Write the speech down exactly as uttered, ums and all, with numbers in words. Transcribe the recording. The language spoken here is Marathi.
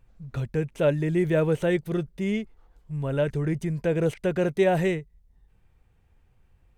घटत चाललेली व्यावसायिक वृत्ती मला थोडी चिंताग्रस्त करते आहे.